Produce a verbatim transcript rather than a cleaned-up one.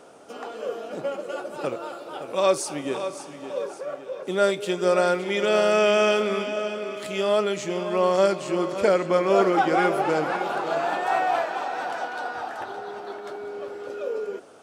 راست میگه. اینا که دارن میرن خیالشون راحت شد کربلا رو گرفتن.